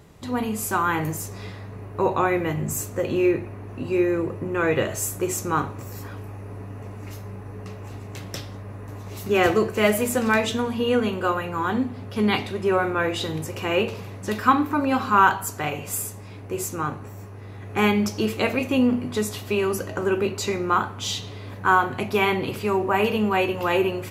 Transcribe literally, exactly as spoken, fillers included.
twenty signs or omens that you you notice this month. Yeah, look, there's this emotional healing going on. Connect with your emotions, okay? So come from your heart space this month. And if everything just feels a little bit too much, um, again, if you're waiting, waiting, waiting